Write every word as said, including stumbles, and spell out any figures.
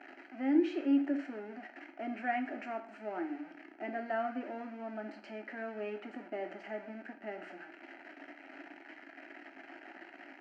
Then she ate the food and drank a drop of wine, and allowed the old woman to take her away to the bed that had been prepared for her.